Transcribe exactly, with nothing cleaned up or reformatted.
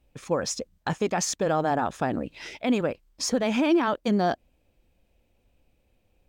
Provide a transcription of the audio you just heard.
Forest. I think I spit all that out finally. Anyway, so they hang out in the